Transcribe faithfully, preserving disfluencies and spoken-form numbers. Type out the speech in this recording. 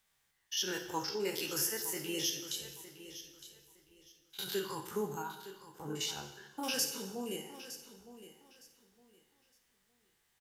Szymek poczuł, jak jego serce bije życie. To tylko próba, pomyślał. Może spróbuję.